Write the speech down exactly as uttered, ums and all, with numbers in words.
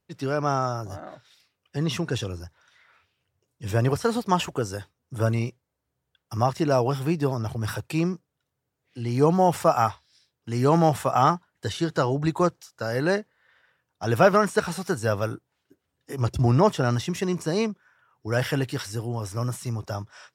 תראה מה... אין לי שום קשר לזה. ואני רוצה לעשות משהו כזה, ואני אמרתי לעורך וידאו, אנחנו מחכים ליום ההופעה, ליום ההופעה, תשאיר את הרובליקות, את האלה, הלוואי ולא נצטרך לעשות את זה, אבל עם התמונות של האנשים שנמצאים, אולי חלק יחזרו, אז לא נשים אותם.